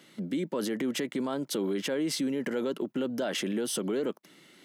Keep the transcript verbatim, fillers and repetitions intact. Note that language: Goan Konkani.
बी पॉझिटिव्हचे किमान चव्वेचाळीस युनिट रगत उपलब्ध आशिल्ल्यो सगळ्यो रक्त